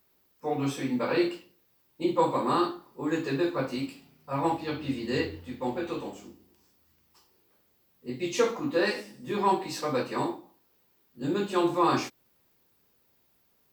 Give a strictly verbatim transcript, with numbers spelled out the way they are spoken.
Pondussuin barik, ni pampama, ou le tebe pratique, à remplir pivide, tu pampet au ton sou. Et puis tchop coûtait, durant qu'il sera battant, ne mettions devant un cheval.